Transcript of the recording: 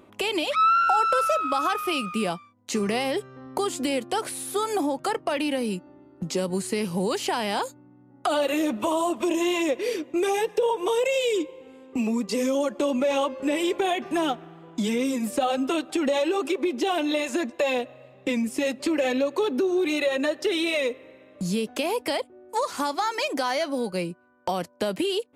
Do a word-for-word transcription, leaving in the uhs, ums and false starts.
के ने ऑटो से बाहर फेंक दिया। चुड़ैल कुछ देर तक सुन्न होकर पड़ी रही। जब उसे होश आया, अरे बाप रे, मैं तो मरी। मुझे ऑटो में अब नहीं बैठना। ये इंसान तो चुड़ैलों की भी जान ले सकता है। इनसे चुड़ैलों को दूर ही रहना चाहिए। ये कहकर वो हवा में गायब हो गई और तभी